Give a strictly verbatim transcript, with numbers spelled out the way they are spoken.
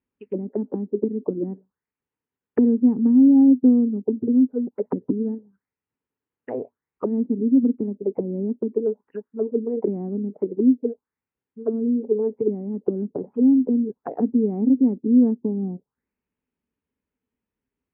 que fuera capaz de recordarlo. Pero, o sea, más allá de todo, no cumplimos sus expectativas con el servicio, porque la que le cayó a ella fue que nosotros no fuimos entregados en el servicio, no le hicimos actividades a todos los pacientes, actividades recreativas como